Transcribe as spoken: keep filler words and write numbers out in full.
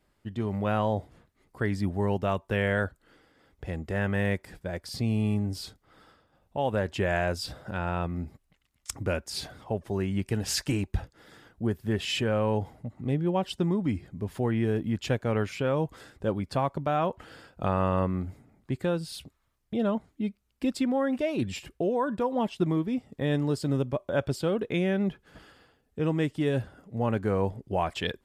you're doing well. Crazy world out there. Pandemic, vaccines, all that jazz. Um, but hopefully you can escape with this show. Maybe watch the movie before you, you check out our show that we talk about. Um, because, you know, you gets you more engaged. Or don't watch the movie and listen to the episode, and it'll make you want to go watch it.